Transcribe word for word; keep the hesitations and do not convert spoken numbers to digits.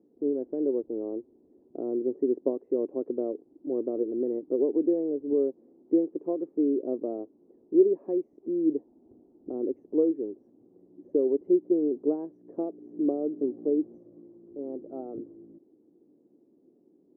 me and my friend are working on. Um, you can see this box here. I'll talk about more about it in a minute. But what we're doing is we're doing photography of uh, really high-speed um, explosions. So we're taking glass cups, mugs, and plates, and um,